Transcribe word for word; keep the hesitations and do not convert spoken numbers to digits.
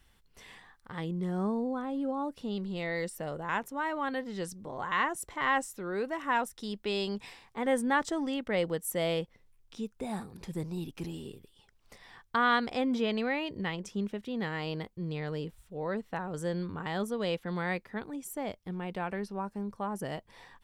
I know why you all came here, so that's why I wanted to just blast past through the housekeeping, and as Nacho Libre would say, get down to the nitty-gritty. Um, in January nineteen fifty-nine, nearly four thousand miles away from where I currently sit in my daughter's walk-in closet,